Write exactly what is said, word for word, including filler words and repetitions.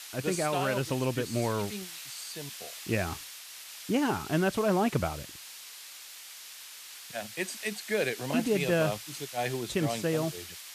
I the think Alvaretta's a little bit more simple. Yeah. Yeah, and that's what I like about it. Yeah, it's it's good. It reminds did, me of uh, who's the guy who was Tim drawing Sale.